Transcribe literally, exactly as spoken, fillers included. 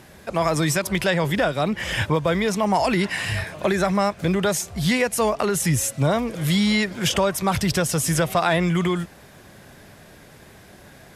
noch, also ich setze mich gleich auch wieder ran, aber bei mir ist nochmal Olli. Olli, sag mal, wenn du das hier jetzt so alles siehst, ne, wie stolz macht dich das, dass dieser Verein Ludo